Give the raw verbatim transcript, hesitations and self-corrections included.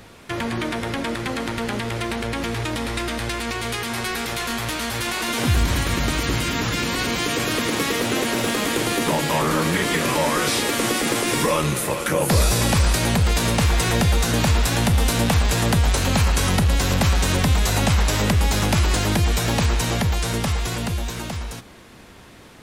Run for cover.